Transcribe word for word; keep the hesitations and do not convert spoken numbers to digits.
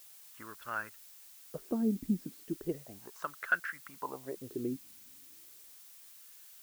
He replied, "A fine piece of stupidity that some country people have written to me.